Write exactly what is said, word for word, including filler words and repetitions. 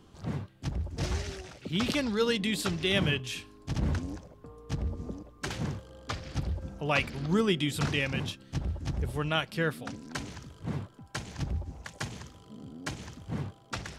He can really do some damage. Like, really do some damage if we're not careful.